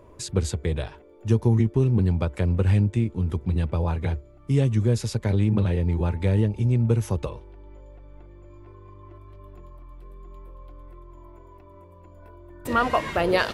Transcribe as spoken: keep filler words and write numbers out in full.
bersepeda. Jokowi pun menyempatkan berhenti untuk menyapa warga. Ia juga sesekali melayani warga yang ingin berfoto. Mam, kok banyak